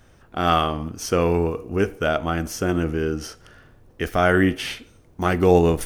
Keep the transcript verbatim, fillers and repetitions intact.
Um, so with that, my incentive is if I reach my goal of